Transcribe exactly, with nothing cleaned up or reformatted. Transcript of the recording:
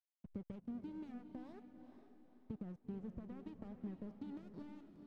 that they can do miracles, because Jesus said there'll be false miracles. Do not let